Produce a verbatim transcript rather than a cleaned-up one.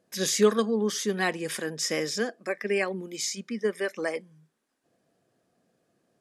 L'administració revolucionària francesa va crear el municipi de Verlaine.